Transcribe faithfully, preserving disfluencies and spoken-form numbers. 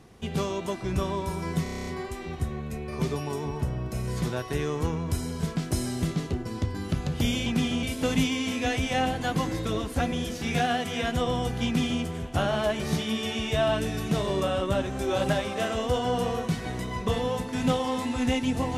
僕の子供を育てよう。君一人が嫌な僕と寂しがり屋の君、愛し合うのは悪くはないだろう。僕の胸に